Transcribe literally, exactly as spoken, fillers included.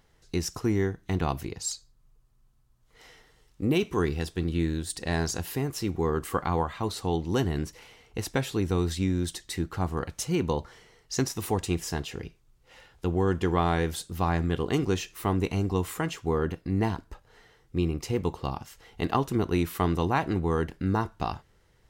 is clear and obvious. Napery has been used as a fancy word for our household linens, especially those used to cover a table, since the fourteenth century. The word derives via Middle English from the Anglo-French word nappe, meaning tablecloth, and ultimately from the Latin word mappa,